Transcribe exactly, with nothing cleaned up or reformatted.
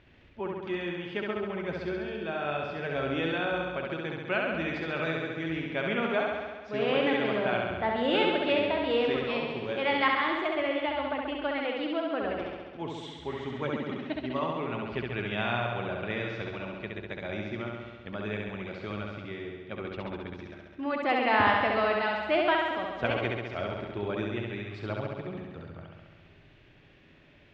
Porque mi jefa de comunicaciones, la señora Gabriela, partió temprano en dirección a la radio festival y en camino acá se dio cuenta Bueno, que era más pero tarde. está bien, porque está bien, Sí, no, porque súper. eran las ansias de venir a compartir con el equipo en colores. Por, su- por supuesto. Y vamos con una mujer premiada por la prensa, como una mujer destacadísima en materia de comunicación, así que aprovechamos de felicitar. Muchas gracias, gobernador. Se pasó. Sabemos que, sabemos que estuvo varios días creyéndose la muerte con esto, además.